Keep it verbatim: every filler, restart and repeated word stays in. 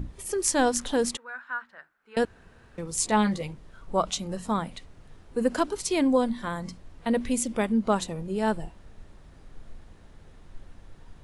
themselves close to where Hatter, the other, was standing, watching the fight, with a cup of tea in one hand and a piece of bread and butter in the other.